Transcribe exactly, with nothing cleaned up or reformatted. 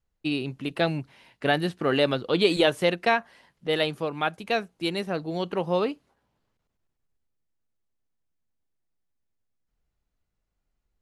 y implican grandes problemas. Oye, y acerca de la informática, ¿tienes algún otro hobby?